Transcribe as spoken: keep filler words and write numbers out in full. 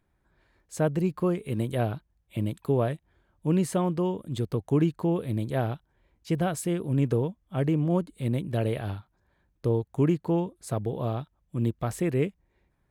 ᱥᱟᱫᱨᱤ ᱠᱚᱭ ᱮᱱᱮᱡ ᱟ, ᱮᱱᱮᱡ ᱠᱚᱣᱟᱭ ᱾ ᱩᱱᱤ ᱥᱟᱣ ᱫᱚ ᱡᱚᱛᱚ ᱠᱩᱲᱤ ᱠᱚ ᱮᱱᱮᱡ ᱟ ᱪᱮᱫᱟᱜ ᱥᱮ ᱩᱱᱤ ᱫᱚ ᱟᱹᱰᱤ ᱢᱚᱸᱡᱽ ᱮᱱᱮᱡ ᱫᱟᱲᱮᱭᱟᱜᱼᱟ ᱾ ᱛᱚ ᱠᱩᱲᱤ ᱠᱚ ᱥᱟᱵᱚᱜᱼᱟ ᱩᱱᱤ ᱯᱟᱥᱮ ᱨᱮ